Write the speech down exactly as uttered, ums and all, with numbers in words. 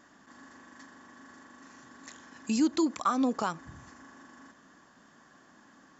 ютуб а ну ка